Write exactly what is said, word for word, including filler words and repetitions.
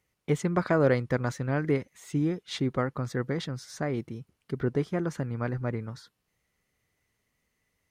Es embajadora internacional de Sea Shepherd Conservation Society, que protege a los animales marinos.